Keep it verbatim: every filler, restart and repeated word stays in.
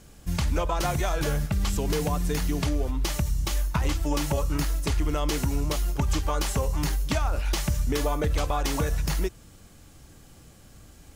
No bother girl there, so me want take you home. iPhone button, take you in my room, put you on something. Girl, me want make your body wet. Me